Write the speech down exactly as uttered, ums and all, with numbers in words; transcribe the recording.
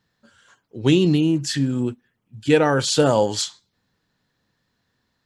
we need to get ourselves